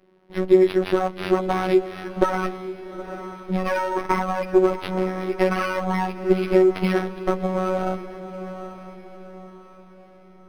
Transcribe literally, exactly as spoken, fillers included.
You get yourself somebody, but, you know, I like what's new, and I like the intent of love.